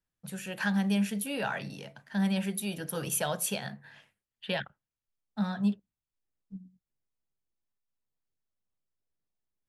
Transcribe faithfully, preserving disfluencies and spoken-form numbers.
就是看看电视剧而已，看看电视剧就作为消遣，这样。嗯，你